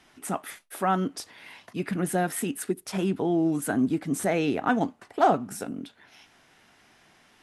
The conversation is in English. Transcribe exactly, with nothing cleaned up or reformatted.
up front. You can reserve seats with tables, and you can say, I want plugs, and